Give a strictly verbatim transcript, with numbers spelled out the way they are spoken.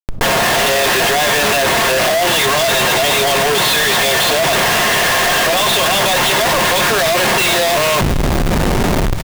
and to drive in that, that only run in the ninety-one World Series Game seven. But also, how about, you remember Booker out at the, uh,